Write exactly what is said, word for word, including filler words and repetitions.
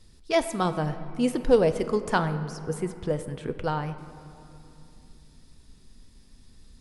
"Yes, mother, these are poetical times," was his pleasant reply.